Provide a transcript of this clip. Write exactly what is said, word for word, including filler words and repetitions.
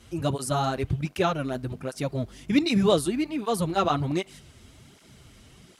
ingabo za Repubulika Iharanira Demokarasi ya Kongo. Ibi ni ibibazo, ibi ni ibibazo mw'abantu mwe